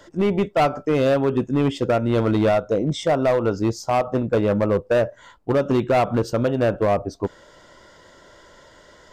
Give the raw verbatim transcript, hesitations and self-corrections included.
जितनी भी ताकतें हैं, वो जितनी भी शैतानी अमलियात है, इंशाअल्लाह वल अज़ीज़ सात दिन का ये अमल होता है। पूरा तरीका आपने समझना है तो आप इसको